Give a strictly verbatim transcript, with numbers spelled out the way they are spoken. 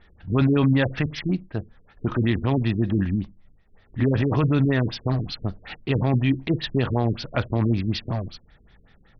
Bone omnia fecit, ce que les gens disaient de lui, lui avait redonné un sens et rendu espérance à son existence.